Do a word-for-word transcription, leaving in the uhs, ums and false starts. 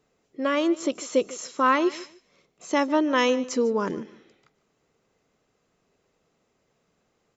nine six six five seven nine two one.